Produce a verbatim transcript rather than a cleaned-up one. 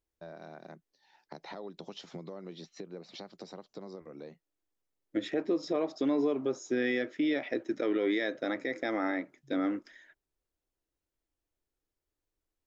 هتحاول تخش في موضوع الماجستير ده، بس مش عارف انت صرفت نظر ولا ايه. مش حتة صرفت نظر، بس هي في حتة أولويات. أنا كده كده معاك تمام.